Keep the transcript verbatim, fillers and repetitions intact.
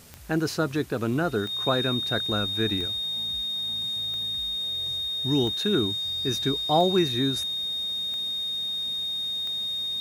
and the subject of another Critum Tech Lab video. Rule two is to always use